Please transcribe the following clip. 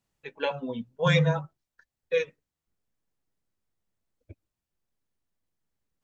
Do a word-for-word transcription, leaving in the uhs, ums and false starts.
película muy buena. Eh,